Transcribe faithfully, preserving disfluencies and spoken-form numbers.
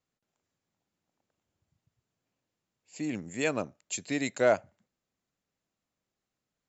фильм веном четыре ка